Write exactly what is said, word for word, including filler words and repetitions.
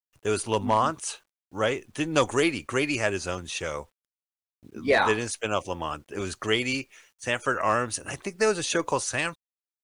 There was Lamont, right? Didn't know Grady. Grady had his own show. Yeah. They didn't spin off Lamont. It was Grady, Sanford Arms, and I think there was a show called Sanford.